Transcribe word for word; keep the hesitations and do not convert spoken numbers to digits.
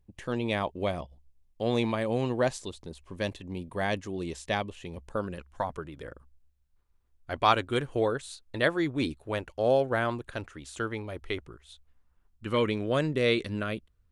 and turning out well. Only my own restlessness prevented me gradually establishing a permanent property there. I bought a good horse, and every week went all round the country serving my papers, devoting one day and night